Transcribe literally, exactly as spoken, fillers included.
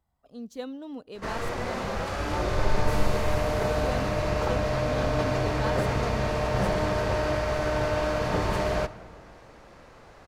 nkyɛm no mu ebaasa